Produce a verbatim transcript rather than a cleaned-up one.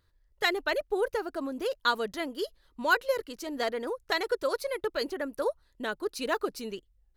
తన పని పూర్తవకముందే ఆ వడ్రంగి మాడ్యులర్ కిచెన్ ధరను తనకు తోచినట్టు పెంచడంతో నాకు చిరాకొచ్చింది.